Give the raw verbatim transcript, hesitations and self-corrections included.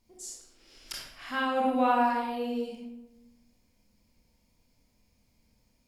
How do I